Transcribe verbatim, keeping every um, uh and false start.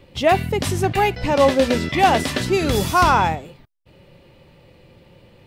Jeff fixes a brake pedal that is just too high.